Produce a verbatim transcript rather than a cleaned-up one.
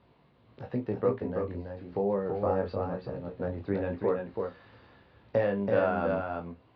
I think they I broke think in ninety-four or five, something like that, like ninety-three, ninety-four. And, and um,